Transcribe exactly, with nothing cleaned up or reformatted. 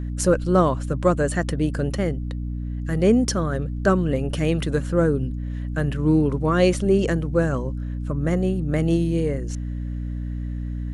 so at last the brothers had to be content. And in time Dummling came to the throne, and ruled wisely and well for many, many years.